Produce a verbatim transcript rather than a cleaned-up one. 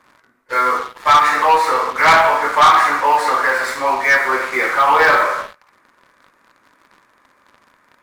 uh, function also, graph of the function also has a small gap like here. However,